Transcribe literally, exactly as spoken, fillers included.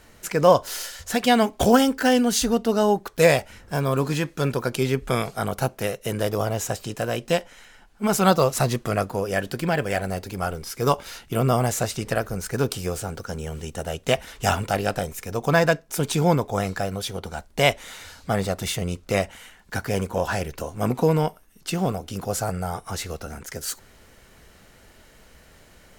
ですけど、最近あの、講演会の仕事が多くて、あの、ろくじゅっぷんとかきゅうじゅっぷん、あの、立って演題でお話しさせていただいて、まあ、その後さんじゅっぷん落語をやるときもあればやらないときもあるんですけど、いろんなお話しさせていただくんですけど、企業さんとかに呼んでいただいて、いや、本当ありがたいんですけど、この間、その地方の講演会の仕事があって、マネージャーと一緒に行って、楽屋にこう入ると、まあ、向こうの地方の銀行さんのお仕事なんですけど、